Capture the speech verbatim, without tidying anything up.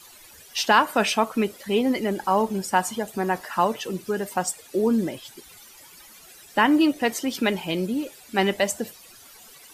Starr vor Schock mit Tränen in den Augen saß ich auf meiner Couch und wurde fast ohnmächtig. Dann ging plötzlich mein Handy, meine beste